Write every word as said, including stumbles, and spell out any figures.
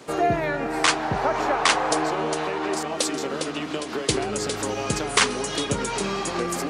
Stands. Touchdown. So they, they offseason, Urban, you've known Greg Madison for a long time. Worked with him.